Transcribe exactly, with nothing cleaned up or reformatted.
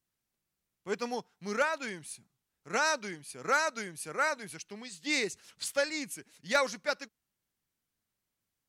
Поэтому мы радуемся, радуемся, радуемся, радуемся, что мы здесь, в столице. Я уже пятый